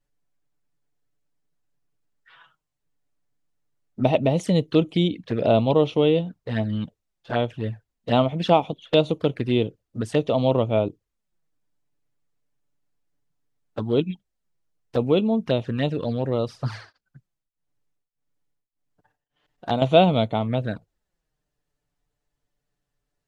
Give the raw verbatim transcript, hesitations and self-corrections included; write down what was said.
بح- بحس ان التركي بتبقى مره شويه يعني. مش عارف ليه، يعني أنا ما بحبش احط فيها سكر كتير، بس هي بتبقى مره فعلا. طب وايه الم- طب وايه الممتع في ان هي تبقى مره اصلا؟ انا فاهمك عامه.